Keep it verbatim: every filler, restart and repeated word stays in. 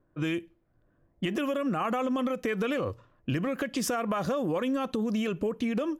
எதிர்வரும் நாடாளுமன்ற தேர்தலில் லிபரல் கட்சி சார்பாக ஒரிங்கா தொகுதியில் போட்டியிடும்